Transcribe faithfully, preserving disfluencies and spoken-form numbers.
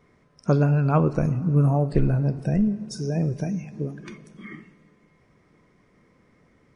अल्लाह ने ना बताई, गुनाहों की अल्लाह ने बताई, सजाएं बताई हैं कुरान।